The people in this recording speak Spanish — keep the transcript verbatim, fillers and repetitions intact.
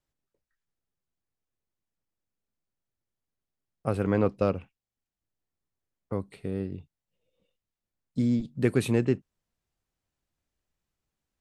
Hacerme notar. Ok. Y de cuestiones de